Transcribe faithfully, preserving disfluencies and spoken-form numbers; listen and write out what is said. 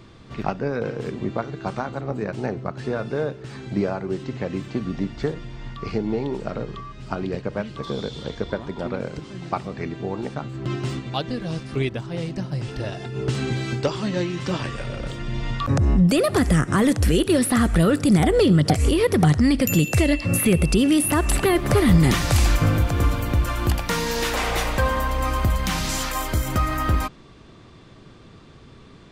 අද විපක්ෂයට කතා කරන දෙයක් නෑ. විපක්ෂය අද දියාරු වෙච්ච කැඩිච්ච විදිච්ච එහෙමෙන් අර අලිය එක පැත්තක එක පැත්තකින් අර පරණ ටෙලිෆෝන් එකක්. අද රාත්‍රියේ දහයයි දහයට දහයයි දහය දිනපතා අලුත් වීඩියෝ සහ ප්‍රවෘත්ති නැරඹීමට ඉහත බටන් එක ක්ලික් කර සියත ටීවී සබ්ස්ක්‍රයිබ් කරන්න.